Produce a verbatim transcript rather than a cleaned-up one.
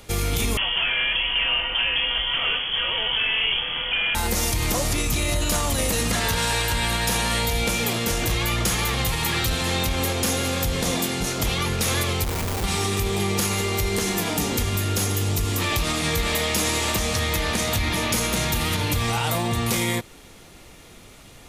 You hope you get lonely